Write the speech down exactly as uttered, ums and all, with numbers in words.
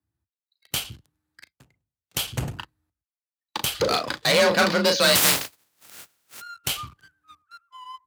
Uh-oh. Hey, yo, come from this way.